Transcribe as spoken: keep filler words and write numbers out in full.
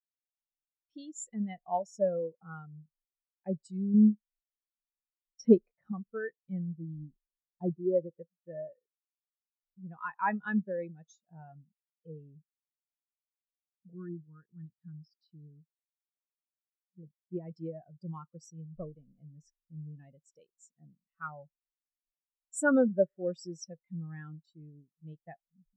piece, and that also um, I do take comfort in the idea that the, the you know, I, I'm I'm very much um, a worrywart when it comes to the, the idea of democracy and voting in this in the United States, and how some of the forces have come around to make that